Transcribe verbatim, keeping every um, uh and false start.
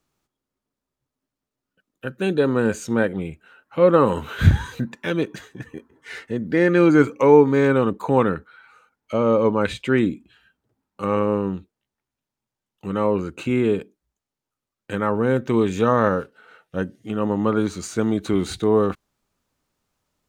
I think that man smacked me. Hold on. Damn it. And then there was this old man on the corner uh, of my street um, when I was a kid, and I ran through his yard. Like, you know, my mother used to send me to the store